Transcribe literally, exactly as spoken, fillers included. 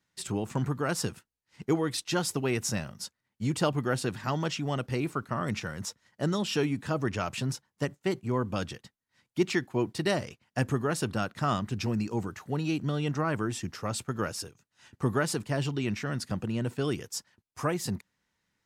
tool from Progressive. It works just the way it sounds. You tell Progressive how much you want to pay for car insurance, and they'll show you coverage options that fit your budget. Get your quote today at Progressive dot com to join the over twenty-eight million drivers who trust Progressive. Progressive Casualty Insurance Company and Affiliates. Price and